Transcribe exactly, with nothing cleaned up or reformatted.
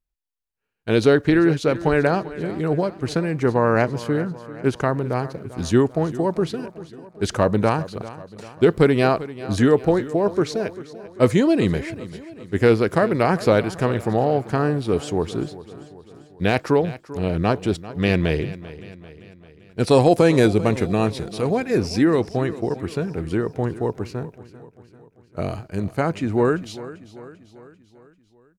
And as Eric Peters has pointed out, you know what percentage of our atmosphere is carbon dioxide? zero point four percent is carbon dioxide. They're putting out zero point four percent of human emissions because the carbon dioxide is coming from all kinds of sources, natural, uh, not just man-made. And so the whole thing is a bunch of nonsense. So what is zero point four percent of zero point four percent? Uh, in Fauci's words,